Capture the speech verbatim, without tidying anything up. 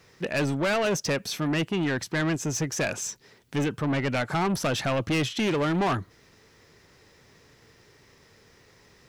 as well as tips for making your experiments a success. Visit promega dot com slash hello P H D to learn more.